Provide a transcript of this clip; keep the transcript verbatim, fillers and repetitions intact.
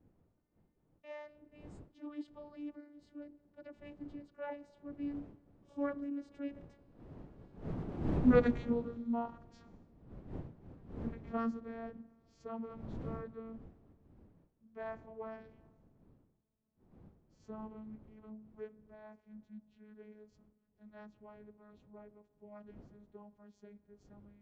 And these Jewish believers who had put their faith in Jesus Christ were being horribly mistreated, ridiculed and mocked. And because of that, some of them started to back away. Some of them even went back into Judaism. And that's why the verse right before this says, don't forsake the assembly